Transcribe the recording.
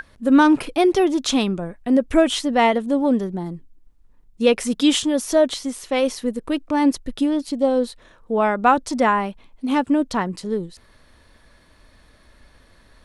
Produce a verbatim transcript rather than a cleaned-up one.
The monk entered the chamber and approached the bed of the wounded man. The executioner searched his face with the quick glance peculiar to those who are about to die and have no time to lose.